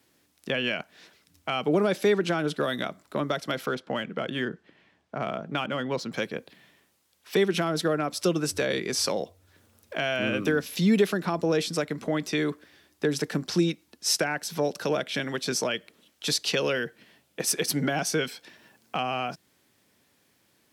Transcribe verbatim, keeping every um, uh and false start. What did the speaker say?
Yeah, yeah. Uh, but one of my favorite genres growing up, going back to my first point about you uh, not knowing Wilson Pickett, favorite genres growing up, still to this day, is soul. Uh, mm. There are a few different compilations I can point to. There's the complete Stax Vault collection, which is like just killer. It's it's massive. Uh,